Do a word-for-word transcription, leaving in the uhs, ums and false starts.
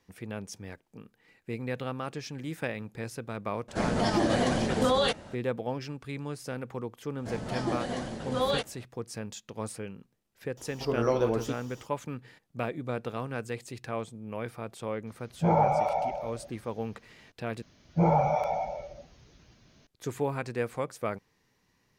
Finanzmärkten. Wegen der dramatischen Lieferengpässe bei Bauteilen will der Branchenprimus seine Produktion im September um vierzig Prozent drosseln. vierzehn Standorte seien betroffen. Bei über dreihundertsechzigtausend Neufahrzeugen verzögert sich die Auslieferung, teilte. Zuvor hatte der Volkswagen